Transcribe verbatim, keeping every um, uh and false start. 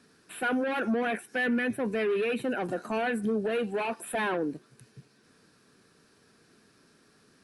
Somewhat more experimental variation of the Cars' new wave rock sound.